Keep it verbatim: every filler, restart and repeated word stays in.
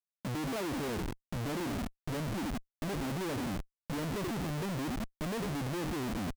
बेटाविषयक गरीब वंचित आणि आदिवासी यांच्याशी संबंधित अनेक विधेयके होती.